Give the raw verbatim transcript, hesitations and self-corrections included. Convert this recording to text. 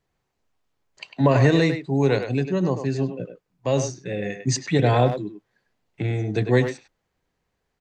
uma releitura, releitura não, fez um, base, é, inspirado em The Great